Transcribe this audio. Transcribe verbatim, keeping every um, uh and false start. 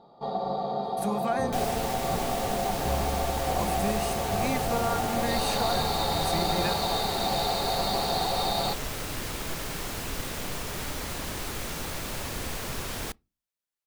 So weit auf dich Briefe an mich schreiben sie wieder.